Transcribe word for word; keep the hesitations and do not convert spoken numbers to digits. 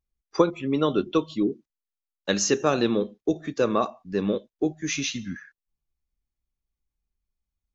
Point culminant de Tōkyō, elle sépare les monts Okutama des monts Okushichibu.